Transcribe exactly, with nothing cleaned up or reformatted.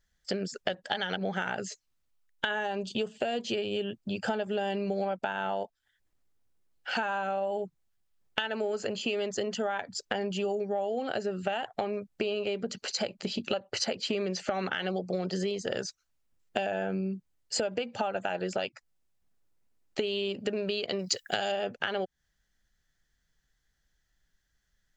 systems an animal has. And your third year, you you kind of learn more about how animals and humans interact and your role as a vet on being able to protect the like protect humans from animal-borne diseases. Um, so a big part of that is like the the meat and uh, animal